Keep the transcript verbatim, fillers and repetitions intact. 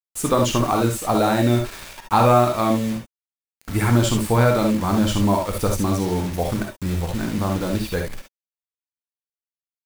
du dann schon alles alleine. Aber ähm, wir haben ja schon vorher, dann waren wir schon mal öfters mal so Wochenenden, nee, Wochenenden waren wir da nicht weg.